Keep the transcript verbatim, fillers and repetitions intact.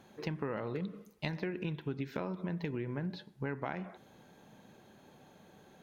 temporarily entered into a development agreement whereby